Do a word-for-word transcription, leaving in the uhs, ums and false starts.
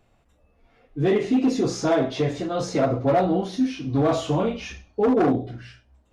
Verifique se o site é financiado por anúncios, doações ou outros.